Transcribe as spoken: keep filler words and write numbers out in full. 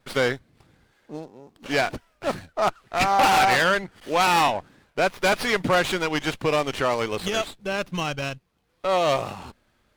Thursday. Yeah. God, Aaron. Wow. That's that's the impression that we just put on the Charlie listeners. Yep, that's my bad. Oh.